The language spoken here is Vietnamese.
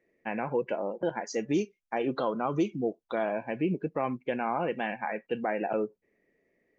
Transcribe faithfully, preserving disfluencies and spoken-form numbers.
à, nó hỗ trợ, tức là Hải sẽ viết, Hải yêu cầu nó viết một uh, Hải viết một cái prompt cho nó để mà Hải trình bày là ừ